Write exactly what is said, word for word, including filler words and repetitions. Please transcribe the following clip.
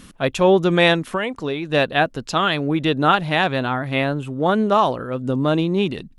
I told the man frankly that at the time we did not have in our hands one dollar of the money needed.